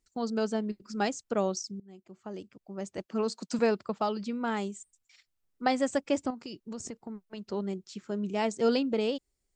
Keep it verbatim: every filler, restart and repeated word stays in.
com os meus amigos mais próximos, né? Que eu falei que eu converso até pelos cotovelos, porque eu falo demais. Mas essa questão que você comentou, né, de familiares, eu lembrei.